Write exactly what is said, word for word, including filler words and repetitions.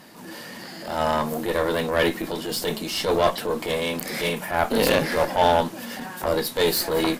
Um, we'll get everything ready. People just think you show up to a game, the game happens, yeah. and you go home. But it's basically